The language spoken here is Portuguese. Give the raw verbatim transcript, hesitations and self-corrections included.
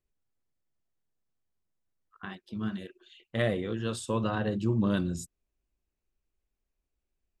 Ai, que maneiro. É, eu já sou da área de humanas.